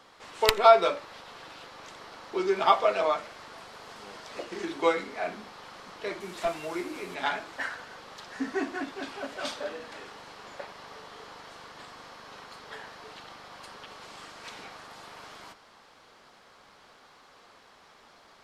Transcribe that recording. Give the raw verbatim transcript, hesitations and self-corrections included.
for father, within half an hour, he is going and taking some muri in hand.